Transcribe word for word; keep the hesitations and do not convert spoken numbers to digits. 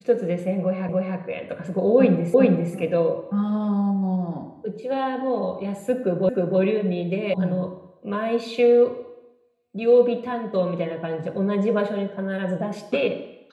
一つでせんごひゃくえんとかすごい多いんです、多いんですけど、あうちはもう安くボリューミーで、あの毎週曜日担当みたいな感じで同じ場所に必ず出して、